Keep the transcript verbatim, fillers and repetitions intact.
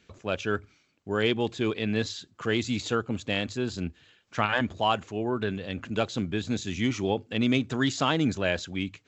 Fletcher, were able to, in this crazy circumstances, and try and plod forward and, and conduct some business as usual. And he made three signings last week